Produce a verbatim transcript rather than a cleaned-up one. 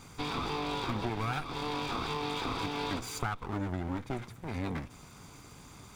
You do that, you can slap it whenever you want to. It's very handy.